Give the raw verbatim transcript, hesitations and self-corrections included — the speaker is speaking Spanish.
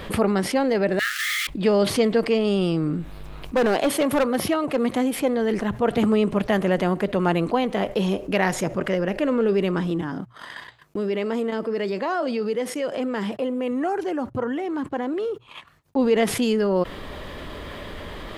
información de verdad. Yo siento que, bueno, esa información que me estás diciendo del transporte es muy importante, la tengo que tomar en cuenta. Eh, gracias, porque de verdad que no me lo hubiera imaginado. Me hubiera imaginado que hubiera llegado y hubiera sido, es más, el menor de los problemas para mí hubiera sido